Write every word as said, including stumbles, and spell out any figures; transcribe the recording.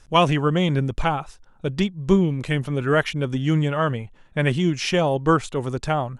While he remained in the path, a deep boom came from the direction of the Union army, and a huge shell burst over the town.